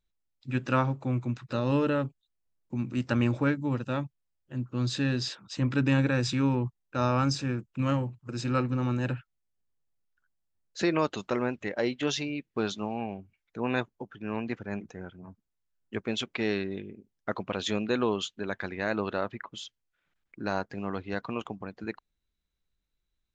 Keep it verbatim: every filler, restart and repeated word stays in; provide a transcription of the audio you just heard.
Yo trabajo con computadora con- y también juego, ¿verdad? Entonces, siempre es bien agradecido cada avance nuevo, por decirlo de alguna manera. Sí, no, totalmente. Ahí yo sí, pues no, tengo una opinión diferente, ¿verdad? Yo pienso que a comparación de los, de la calidad de los gráficos, la tecnología con los componentes de